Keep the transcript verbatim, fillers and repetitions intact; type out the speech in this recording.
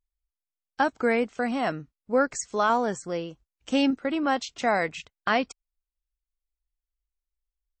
upgrade for him. Works flawlessly. Came pretty much charged. I